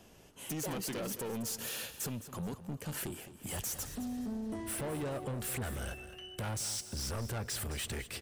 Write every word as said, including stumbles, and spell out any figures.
Diesmal zu Gast bei uns zum Komotten Café. Jetzt. Feuer und Flamme. Das Sonntagsfrühstück.